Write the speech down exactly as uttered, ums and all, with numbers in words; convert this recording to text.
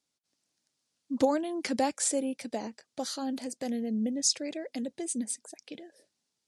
Born in Quebec City, Quebec, Bachand has been an administrator and a business executive.